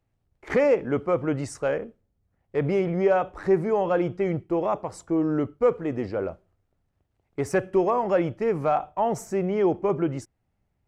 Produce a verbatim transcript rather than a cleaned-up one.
crée le peuple d'Israël, eh bien, il lui a prévu en réalité une Torah parce que le peuple est déjà là. Et cette Torah, en réalité, va enseigner au peuple d'Israël